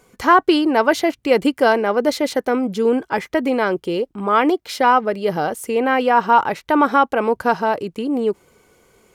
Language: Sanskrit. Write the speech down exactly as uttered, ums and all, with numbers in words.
तथापि, नवषष्ट्यधिक नवदशशतं जून् अष्ट दिनाङ्के माणिक् शा वर्यः सेनायाः अष्टमः प्रमुखः इति नियुक्तः।